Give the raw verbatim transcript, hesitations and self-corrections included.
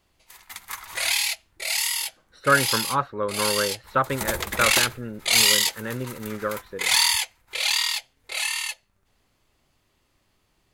Starting from Oslo, Norway, stopping at Southampton, England, and ending in New York City.